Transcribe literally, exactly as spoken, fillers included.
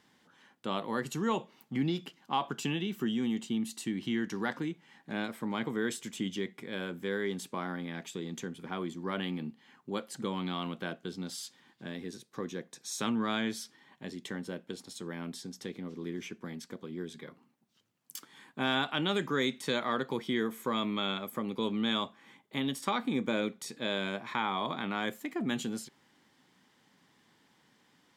dot org. It's a real unique opportunity for you and your teams to hear directly uh, from Michael. Very strategic, uh, very inspiring, actually, in terms of how he's running and what's going on with that business. Uh, his project Sunrise, as he turns that business around since taking over the leadership reins a couple of years ago. Uh, another great uh, article here from uh, from the Globe and Mail, and it's talking about uh, how, and I think I've mentioned this